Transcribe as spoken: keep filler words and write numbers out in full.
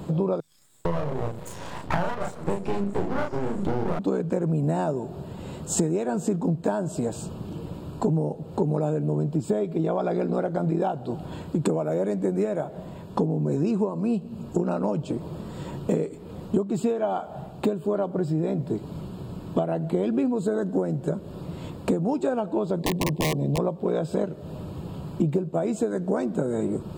Ahora, de que en un punto determinado se dieran circunstancias como, como la del noventa y seis, que ya Balaguer no era candidato, y que Balaguer entendiera, como me dijo a mí una noche, eh, yo quisiera que él fuera presidente, para que él mismo se dé cuenta que muchas de las cosas que él propone no las puede hacer, y que el país se dé cuenta de ello.